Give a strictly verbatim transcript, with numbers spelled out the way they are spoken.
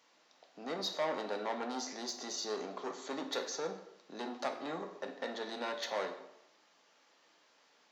Names found in the nominees' list this year include Philip Jackson, Lui Tuck Yew and Angelina Choy.